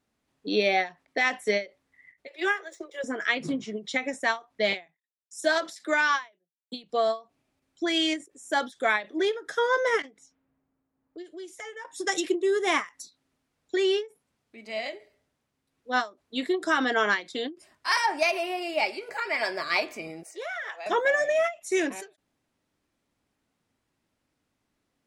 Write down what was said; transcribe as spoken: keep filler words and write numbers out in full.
Yeah, that's it. If you aren't listening to us on iTunes, you can check us out there. Subscribe, people. Please subscribe. Leave a comment. We we set it up so that you can do that. Please. We did? Well, you can comment on iTunes. Oh, yeah, yeah, yeah, yeah, yeah. You can comment on the iTunes. Yeah, website. Comment on the iTunes.